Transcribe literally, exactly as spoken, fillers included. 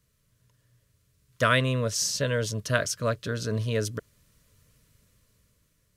dining with sinners and tax collectors, and he has